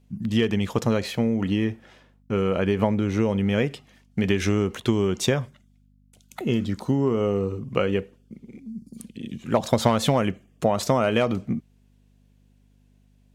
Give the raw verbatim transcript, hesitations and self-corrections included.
liés à des microtransactions ou liés euh, à des ventes de jeux en numérique, mais des jeux plutôt euh, tiers. Et du coup, euh, bah, y a... leur transformation, elle est, pour l'instant, elle a l'air de